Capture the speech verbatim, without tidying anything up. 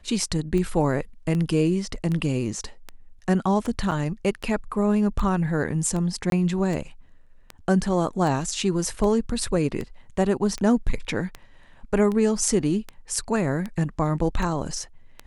She stood before it, and gazed and gazed, and all the time it kept growing upon her in some strange way, until at last she was fully persuaded that it was no picture, but a real city, square, and marble palace,